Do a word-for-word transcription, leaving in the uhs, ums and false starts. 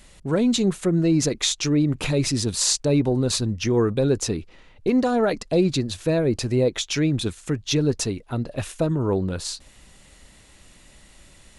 Ranging from these extreme cases of stableness and durability, indirect agents vary to the extremes of fragility and ephemeralness.